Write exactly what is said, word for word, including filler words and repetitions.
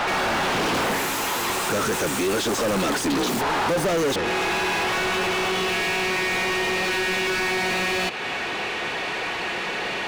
קח את הבירה שלך למקסימום. בבאריה שלך.